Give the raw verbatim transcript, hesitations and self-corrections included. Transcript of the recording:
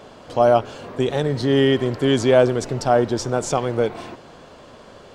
Player, the energy, the enthusiasm is contagious, and that's something that